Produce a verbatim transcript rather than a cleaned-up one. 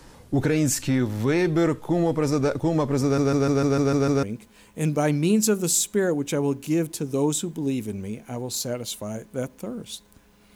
Український вибір кума президента. And by means of the Spirit which I will give to those who believe in me, I will satisfy that thirst.